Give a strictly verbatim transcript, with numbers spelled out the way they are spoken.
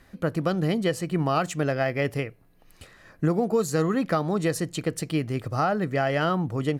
प्रतिबंध हैं जैसे कि मार्च में लगाए गए थे। लोगों को ज़रूरी कामों जैसे चिकित्सकीय देखभाल, व्यायाम, भोजन